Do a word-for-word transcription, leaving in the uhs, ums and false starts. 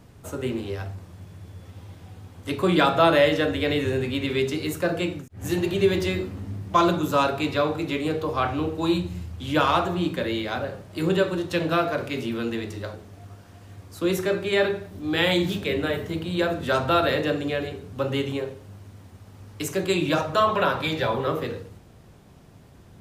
ਦੱਸਦੇ ਨੇ ਯਾਰ। देखो यादां रह जांदियां ने जिंदगी दे विच, इस करके जिंदगी दे विच पल गुजार के जाओ कि जिहड़ियां तुहानूं कोई याद भी करे यार, इहो जिहा कुछ चंगा करके जीवन दे विच जाओ। सो इस करके यार मैं यही कहना इत्थे कि यार यादां रह जांदियां ने बंदे दियां, इस करके यादां बना के जाओ ना फिर।